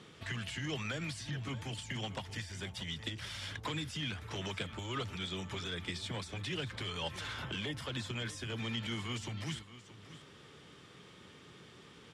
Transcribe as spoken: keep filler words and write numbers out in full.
culture, même s'il peut poursuivre en partie ses activités. Qu'en est-il pour Bocapôle? Nous avons posé la question à son directeur. Les traditionnelles cérémonies de vœux sont bousculées.